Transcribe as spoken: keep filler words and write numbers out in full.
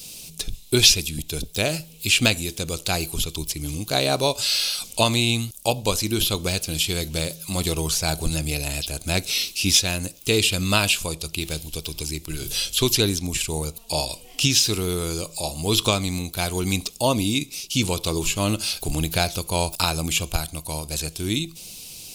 összegyűjtötte, és megírt ebbe a Tájékoztató című munkájába, ami abban az időszakban, hetvenes években Magyarországon nem jelenhetett meg, hiszen teljesen másfajta képet mutatott az épülő szocializmusról, a kiszről, a mozgalmi munkáról, mint ami hivatalosan kommunikáltak az állam és a pártnak a vezetői.